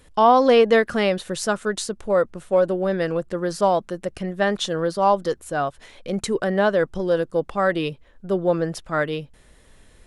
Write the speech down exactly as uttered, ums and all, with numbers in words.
All laid their claims for suffrage support before the women, with the result that the convention resolved itself into another political party, the Woman's Party.